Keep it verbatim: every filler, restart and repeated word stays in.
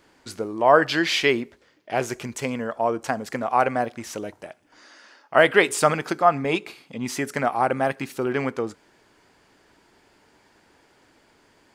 the larger shape as the container all the time. It's going to automatically select that. All right, great. So I'm going to click on make, and you see it's going to automatically fill it in with those